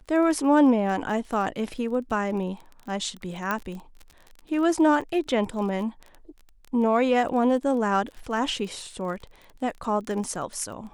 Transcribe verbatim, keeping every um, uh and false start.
There was one man I thought if he would buy me, I should be happy. He was not a gentleman, nor yet one of the loud, flashy sort that called themselves so.